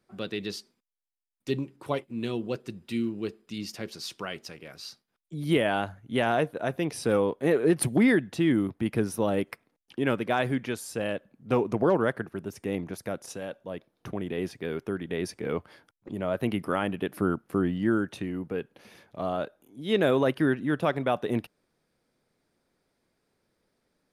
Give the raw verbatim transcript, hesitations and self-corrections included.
but they just didn't quite know what to do with these types of sprites, I guess. Yeah, yeah, I th- I think so. It, it's weird too because like, you know, the guy who just set the the world record for this game just got set like twenty days ago, thirty days ago. You know, I think he grinded it for, for a year or two, but uh, you know, like you were you were talking about the in-